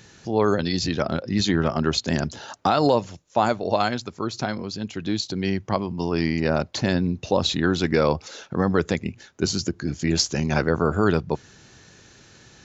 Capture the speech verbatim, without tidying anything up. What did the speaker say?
simpler and easy to, easier to understand. I love Five Whys. The first time it was introduced to me, probably uh, ten plus years ago, I remember thinking, this is the goofiest thing I've ever heard of before.